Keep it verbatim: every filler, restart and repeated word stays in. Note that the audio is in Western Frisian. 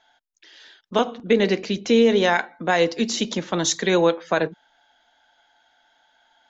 Wat binne de kriteria by it útsykjen fan in skriuwer foar it